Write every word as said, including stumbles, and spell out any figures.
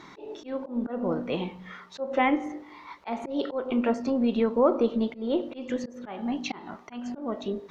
Cucumber बोलते हैं। So friends, ऐसे ही और इंटरेस्टिंग वीडियो को देखने के लिए please do subscribe my channel. Thanks for watching.